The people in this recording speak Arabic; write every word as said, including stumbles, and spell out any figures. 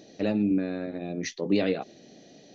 كلام آه، مش طبيعي